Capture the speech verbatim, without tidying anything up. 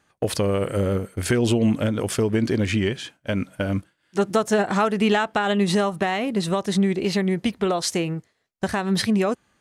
of er uh, veel zon en of veel windenergie is. En, um, dat dat uh, houden die laadpalen nu zelf bij. Dus wat is nu, is er nu een piekbelasting? Dan gaan we misschien die auto